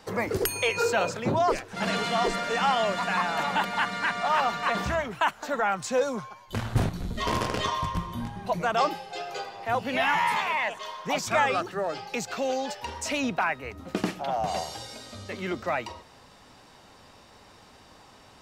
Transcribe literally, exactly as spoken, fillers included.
Me. It certainly was, yeah. And it was last... Oh, damn. Oh, get through to round two. Pop that on. Help him yes! out. This game is called teabagging. Oh. You look great.